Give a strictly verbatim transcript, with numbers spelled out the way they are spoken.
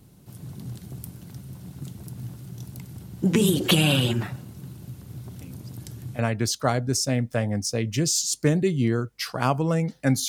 The game. And I describe the same thing and say, just spend a year traveling and